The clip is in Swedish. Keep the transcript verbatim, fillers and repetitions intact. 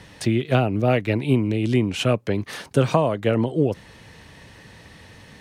till järnvägen inne i Linköping där högar med åt